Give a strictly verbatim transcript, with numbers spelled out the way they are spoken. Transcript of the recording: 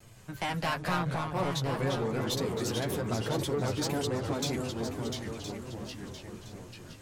F M dot com. Products not available in every state. Visit F M dot com to allow discounts may apply to you.